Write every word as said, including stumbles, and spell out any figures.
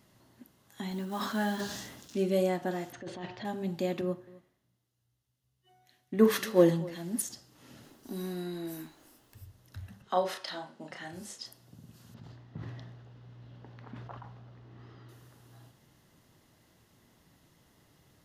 Eine Woche, wie wir ja bereits gesagt haben, in der du Luft holen kannst, auftanken kannst.